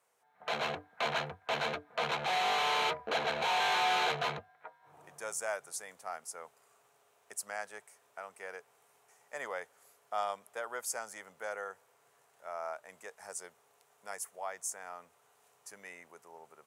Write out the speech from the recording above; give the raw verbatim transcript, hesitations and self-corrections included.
It does that at the same time, so it's magic. I don't get it. Anyway, um, that riff sounds even better uh, and get has a nice wide sound to me with a little bit of